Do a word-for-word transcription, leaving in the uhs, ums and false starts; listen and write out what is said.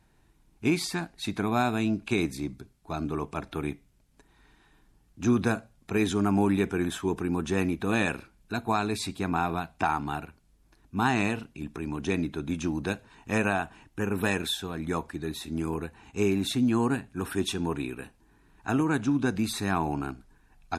Essa si trovava in Chezib quando lo partorì. Giuda prese una moglie per il suo primogenito Er, la quale si chiamava Tamar. Ma Er, il primogenito di Giuda, era perverso agli occhi del Signore e il Signore lo fece morire. Allora Giuda disse a Onan: